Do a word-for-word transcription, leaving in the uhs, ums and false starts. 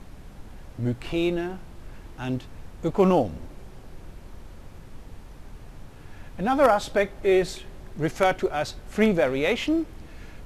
Mykene, and Ökonom. Another aspect is referred to as free variation.